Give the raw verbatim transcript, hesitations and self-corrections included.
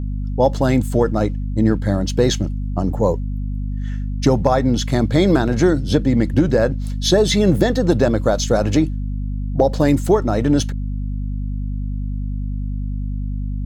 while playing Fortnite in your parents' basement, unquote. Joe Biden's campaign manager, Zippy McDoodad, says he invented the Democrat strategy while playing Fortnite in his